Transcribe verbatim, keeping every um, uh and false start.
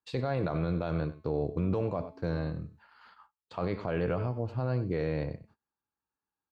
시간이 남는다면 또 운동 같은 자기 관리를 하고 사는 게